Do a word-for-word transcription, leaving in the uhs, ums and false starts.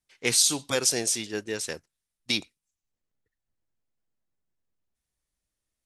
Es súper sencillo de hacer. Di,